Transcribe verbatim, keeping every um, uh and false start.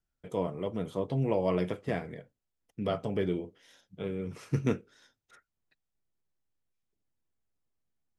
ก่อนแล้วเหมือนเขาต้องรออะไรสักอย่างเนี่ยคุณบาสต้องไปดูเออ